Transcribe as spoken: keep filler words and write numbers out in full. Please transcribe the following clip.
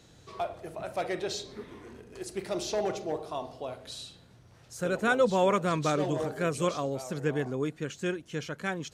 If, if I could just, it's become so much more complex. سەرەتا لەو باوەڕەدان بارودۆخەکە زۆر ئاڵۆزتر دەبێت لەوەی پێشتر کێشەکانیش